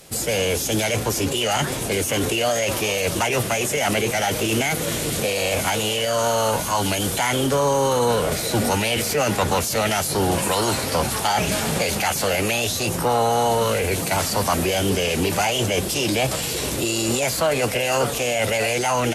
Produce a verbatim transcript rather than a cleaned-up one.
Eh, señales positivas, en el sentido de que varios países de América Latina eh, han ido aumentando su comercio en proporción a su producto. ¿Ah? El caso de México, el caso también de mi país, de Chile, y eso yo creo que revela una